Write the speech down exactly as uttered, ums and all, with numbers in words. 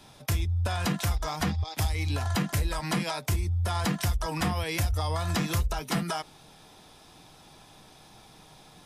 Tita chaca, baila, es la amiga tita chaca, una bellaca bandidota que anda